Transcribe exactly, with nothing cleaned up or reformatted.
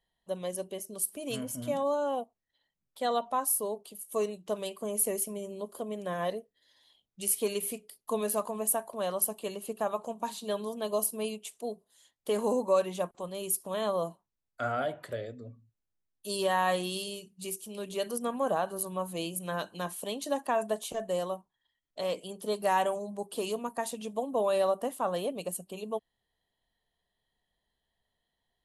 mas eu penso nos perigos que Uhum. ela que ela passou, que foi também conheceu esse menino no Caminari. Diz que ele fi- começou a conversar com ela, só que ele ficava compartilhando uns negócios meio tipo terror gore japonês com ela. Ai, credo. E aí diz que no dia dos namorados, uma vez, na, na frente da casa da tia dela, é, entregaram um buquê e uma caixa de bombom. Aí ela até fala, e amiga, se aquele bombom